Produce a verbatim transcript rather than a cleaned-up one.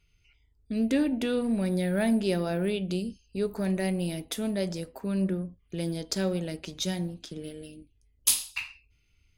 Mdudu mwenye rangi ya waridi yuko ndani ya tunda jekundu lenye tawi la kijani kileleni.